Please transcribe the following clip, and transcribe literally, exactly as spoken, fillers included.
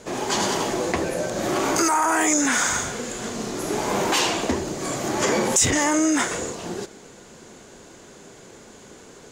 nine, ten,